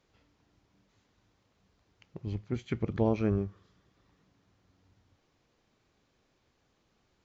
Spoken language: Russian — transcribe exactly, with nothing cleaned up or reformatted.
запусти продолжение